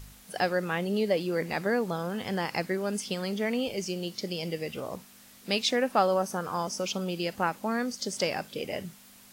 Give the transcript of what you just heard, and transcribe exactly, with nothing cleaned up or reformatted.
of reminding you that you are never alone and that everyone's healing journey is unique to the individual. Make sure to follow us on all social media platforms to stay updated.